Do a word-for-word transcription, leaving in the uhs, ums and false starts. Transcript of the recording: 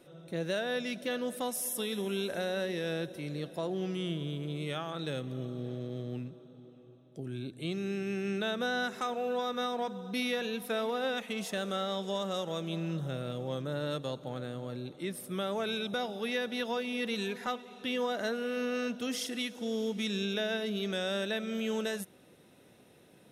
كذلك نفصل الآيات لقوم يعلمون قل إنما حرم ربي الفواحش ما ظهر منها وما بطن والإثم والبغي بغير الحق وأن تشركوا بالله ما لم ينزل